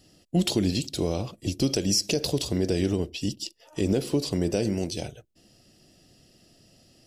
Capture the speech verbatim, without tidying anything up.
Outre les victoires, il totalise quatre autres médailles olympiques et neuf autres médailles mondiales.